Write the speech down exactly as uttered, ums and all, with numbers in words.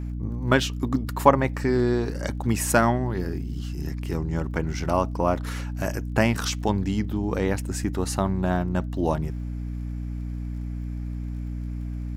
Mas de que forma é que a Comissão, e aqui a União Europeia no geral, claro, tem respondido a esta situação na, na Polónia?